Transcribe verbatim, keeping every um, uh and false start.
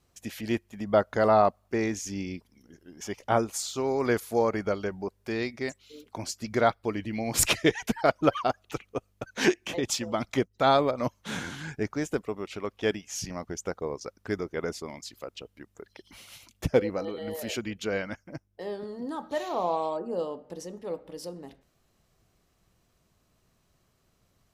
sti filetti di baccalà appesi se- al sole fuori dalle botteghe, con sti grappoli di mosche, tra l'altro, che ci Ecco. banchettavano. E questa è proprio, ce l'ho chiarissima questa cosa. Credo che adesso non si faccia più perché ti arriva l- l'ufficio Eh, di igiene. ehm, no, però io per esempio l'ho preso al mercato.